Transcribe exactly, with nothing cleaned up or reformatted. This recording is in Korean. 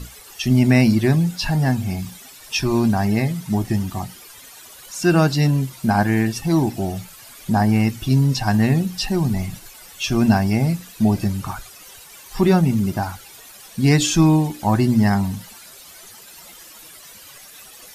주님의 이름 찬양해. 주 나의 모든 것. 쓰러진 나를 세우고 나의 빈 잔을 채우네. 주 나의 모든 것. 후렴입니다. 예수 어린 양